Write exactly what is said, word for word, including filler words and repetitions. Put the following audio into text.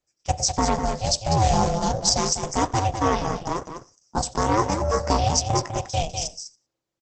και τις παραγωγές προϊόντων σε αστικά περιβάλλοντα, ως παράδειγμα καλής πρακτικής.